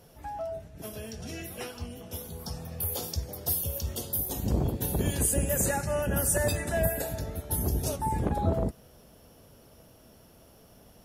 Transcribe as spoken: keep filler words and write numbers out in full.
Y sin ese amor no se vive.